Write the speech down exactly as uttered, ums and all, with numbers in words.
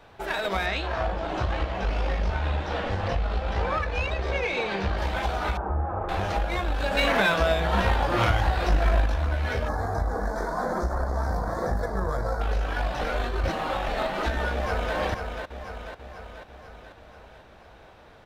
Out of the way. What is he? Give him an email though.